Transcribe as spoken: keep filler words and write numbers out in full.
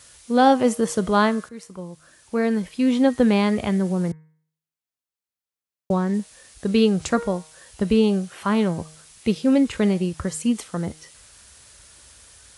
Love is the sublime crucible, wherein the fusion of the man and the woman, one, the being triple, the being final, the human trinity proceeds from it.